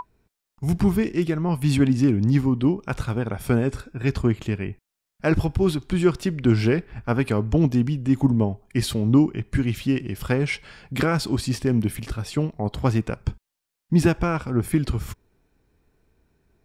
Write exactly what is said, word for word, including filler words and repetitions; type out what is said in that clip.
Vous pouvez également visualiser le niveau d'eau à travers la fenêtre rétroéclairée. Elle propose plusieurs types de jets avec un bon débit d'écoulement et son eau est purifiée et fraîche grâce au système de filtration en trois étapes. Mis à part le filtre